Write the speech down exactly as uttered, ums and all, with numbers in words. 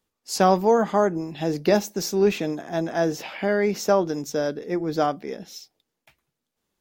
Salvor Hardin has guessed the solution and as Hari Seldon said, it was obvious.